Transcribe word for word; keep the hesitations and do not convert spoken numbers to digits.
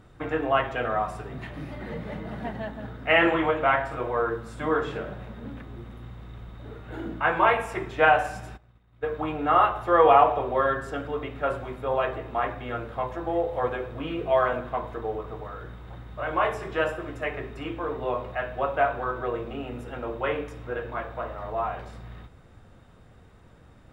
We didn't like generosity. And we went back to the word stewardship. I might suggest that we not throw out the word simply because we feel like it might be uncomfortable or that we are uncomfortable with the word. But I might suggest that we take a deeper look at what that word really means and the weight that it might play in our lives.